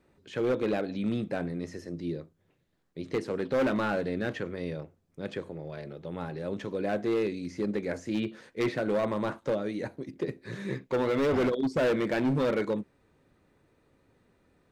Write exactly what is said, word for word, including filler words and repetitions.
yo veo que la limitan en ese sentido. ¿Viste? Sobre todo la madre, Nacho es medio... Nacho es como, bueno, tomá, le da un chocolate y siente que así ella lo ama más todavía, ¿viste? Como que medio que lo usa de mecanismo de recompensa.